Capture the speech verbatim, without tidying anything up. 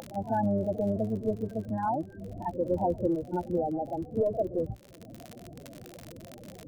son independientes y profesionals, aquest és el que més m'ha cridat l'atenció perquè